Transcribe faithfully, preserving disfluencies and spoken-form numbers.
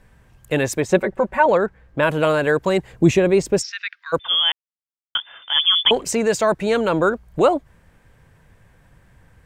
and a specific propeller mounted on that airplane, we should have a specific R P M. Don't see this R P M number? Well,